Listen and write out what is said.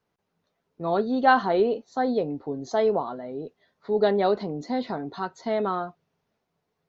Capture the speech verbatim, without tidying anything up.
我依家喺西營盤西華里，附近有停車場泊車嗎